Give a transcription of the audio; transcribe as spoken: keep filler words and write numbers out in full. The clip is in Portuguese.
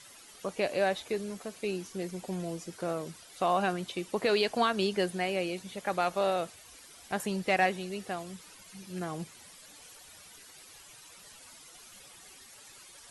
Porque eu acho que eu nunca fiz mesmo com música. Só realmente. Porque eu ia com amigas, né? E aí a gente acabava, assim, interagindo, então. Não.